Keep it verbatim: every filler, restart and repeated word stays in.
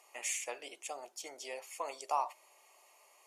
审理正进阶奉议大夫。